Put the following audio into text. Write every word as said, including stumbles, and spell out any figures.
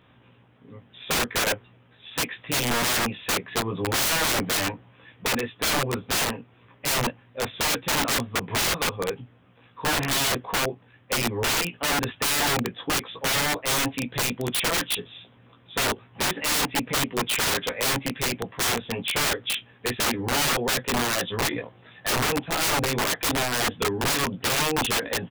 circa sixteen ninety-six. It was long then, but it still was then. And a certain of the brotherhood who had, quote, a right understanding betwixt all anti-papal churches. So this anti-papal church or anti-papal Protestant church, they say real recognize real. At one time they recognized the real danger and